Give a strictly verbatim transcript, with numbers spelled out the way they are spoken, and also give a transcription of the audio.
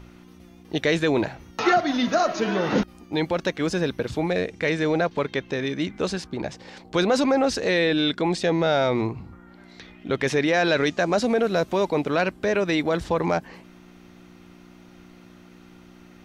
Y caes de una. ¡Qué habilidad, señor! No importa que uses el perfume, caes de una porque te di dos espinas. Pues más o menos el... ¿Cómo se llama? Lo que sería la ruedita, más o menos la puedo controlar, pero de igual forma...